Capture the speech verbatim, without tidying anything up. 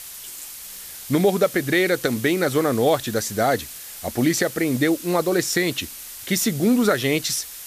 No Morro da Pedreira, também na zona norte da cidade, a polícia apreendeu um adolescente que, segundo os agentes,